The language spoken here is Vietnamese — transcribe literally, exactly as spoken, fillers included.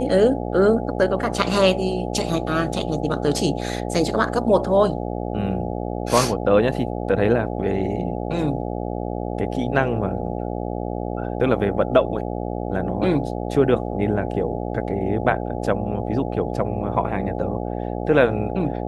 Ừ, ừ, tớ có cả chạy hè thì chạy hè à chạy hè thì bọn tớ chỉ dành cho các bạn cấp một thôi. Ừ. Con của tớ nhá thì tớ thấy là về Ừ, cái kỹ năng mà tức là về vận động ấy là nó ừ, chưa được như là kiểu các cái bạn ở trong ví dụ kiểu trong họ hàng nhà tớ, tức là ừ,